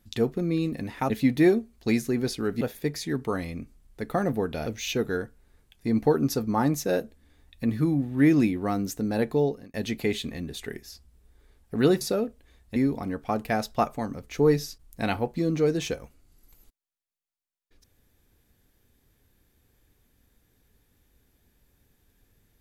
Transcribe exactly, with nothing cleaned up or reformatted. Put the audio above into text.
dopamine and how. If you do, please leave us a review. How to fix your brain, the carnivore diet of sugar, the importance of mindset, and who really runs the medical and education industries. I really so you on your podcast platform of choice, and I hope you enjoy the show.